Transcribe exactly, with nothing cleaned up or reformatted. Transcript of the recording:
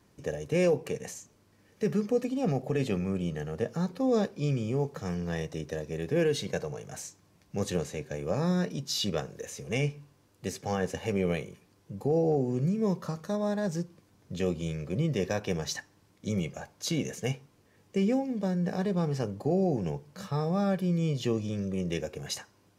いただいて OK です。で、文法的にはもうこれ以上無理なので、あとは意味を考えていただけるとよろしいかと思います。もちろん正解はいちばんですよね。Despite the heavy rain、豪雨にもかかわらず、ジョギングに出かけました。意味バッチリですね。で、よんばんであれば、皆さん、豪雨の代わりにジョギングに出かけました。